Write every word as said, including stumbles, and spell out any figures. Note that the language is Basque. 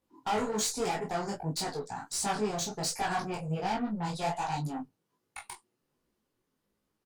Hau guztiak daude kutsatuta, sarri oso kezkagarriak diren mailataraino.